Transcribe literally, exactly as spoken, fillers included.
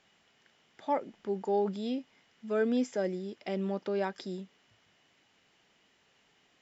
Pork Bulgogi Vermicelli and Motoyaki